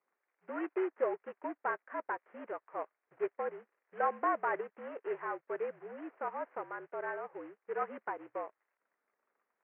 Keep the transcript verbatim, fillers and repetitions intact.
ଦୁଇଟି ଚୌକିକୁ ପାଖାପାଖି ରଖ, ଯେପରି ଲମ୍ବା ବାଡ଼ିଟିଏ ଏହା ଉପରେ ଭୂଇଁ ସହ ସମାନ୍ତରାଳ ହୋଇ ରହିପାରିବ।